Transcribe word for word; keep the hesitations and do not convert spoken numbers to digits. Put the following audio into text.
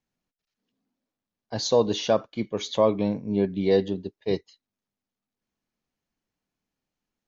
I saw the shopkeeper struggling near the edge of the pit.